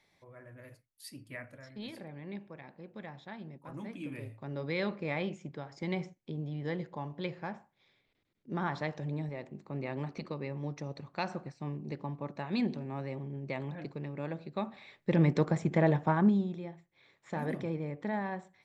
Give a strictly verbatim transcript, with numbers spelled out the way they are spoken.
o a la, la psiquiatra, qué Sí, sé yo, reuniones por acá y por allá, y me con pasa un esto, que pibe. cuando veo que hay situaciones individuales complejas, más allá de estos niños dia- con diagnóstico, veo muchos otros casos que son de comportamiento, no de un diagnóstico Claro, neurológico, pero me toca citar a las familias, saber qué hay claro. detrás.